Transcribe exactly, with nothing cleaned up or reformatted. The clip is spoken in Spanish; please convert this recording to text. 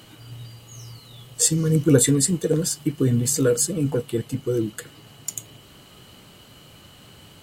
Sin manipulaciones internas y pudiendo instalarse en cualquier tipo de buque.